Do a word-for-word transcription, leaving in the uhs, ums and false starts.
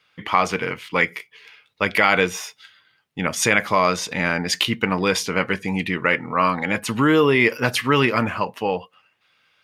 positive, like like God is, you know, Santa Claus and is keeping a list of everything you do right and wrong. And it's really, that's really unhelpful